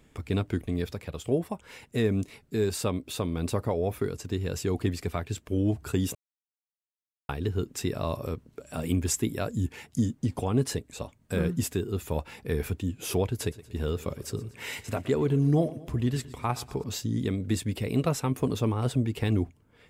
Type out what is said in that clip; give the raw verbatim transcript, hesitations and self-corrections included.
på genopbygning efter katastrofer, øh, øh, som, som man så kan overføre til det her og sige, okay, vi skal faktisk bruge krisen lejlighed til at, at investere i, i, i grønne ting så, mm. øh, i stedet for, øh, for de sorte ting, vi havde før i tiden. Så der bliver jo et enormt politisk pres på at sige, jamen hvis vi kan ændre samfundet så meget, som vi kan nu,